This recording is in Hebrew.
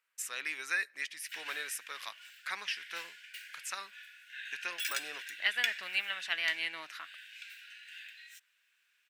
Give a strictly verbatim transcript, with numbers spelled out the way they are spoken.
ישראלי וזה, יש לי סיפור מעניין לספר לך. כמה שיותר קצר, יותר מעניין אותי. איזה נתונים למשל יעניינו אותך?